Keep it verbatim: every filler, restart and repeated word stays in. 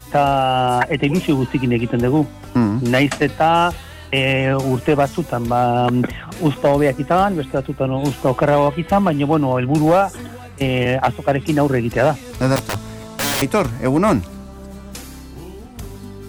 eta, eta ilusio guztikin egiten dugu. Mm. Naiz eta e, urte batzutan, ba, usta hobeak izan, beste batzutan usta okerragoak izan, baina, bueno, helburua e, azokarekin aurre egitea da. Ederto. Aitor, egunon?